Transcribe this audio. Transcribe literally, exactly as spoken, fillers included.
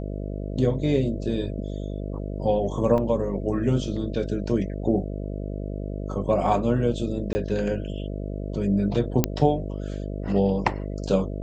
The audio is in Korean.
여기에 이제 어 그런 거를 올려주는 데들도 있고 그걸 안 올려주는 데들도 있는데 보통 뭐 저